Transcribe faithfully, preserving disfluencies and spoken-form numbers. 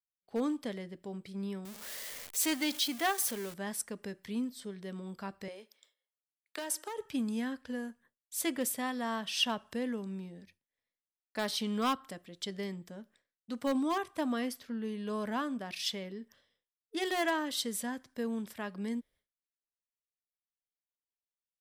Contele de Pompignan se decidea să lovească pe prințul de Montcapet, Gaspar Piniaclă se găsea la Chapelle-au-Mur. Ca și noaptea precedentă, după moartea maestrului Laurent d'Archel, el era așezat pe un fragment